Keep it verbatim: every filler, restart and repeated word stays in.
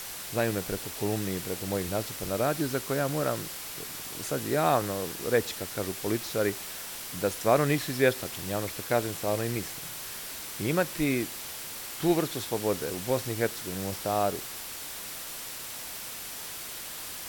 znaju me preko kolumni i preko mojih nastupa na radiju, za koje ja moram sad javno reći, kad kažu političari, da stvarno nisu izvještačeni. Ja ono što kažem stvarno i mislim. I imati tu vrstu slobode u Bosni i Hercegovini, u Mostaru,